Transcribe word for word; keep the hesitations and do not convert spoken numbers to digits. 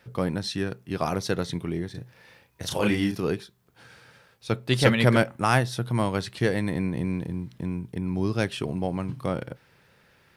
går ind og siger, i rette sætter sin kollega og siger, jeg tror lige, du ved ikke, så, det kan så man ikke kan man, nej, så kan man jo risikere en, en, en, en, en, en modreaktion, hvor man går,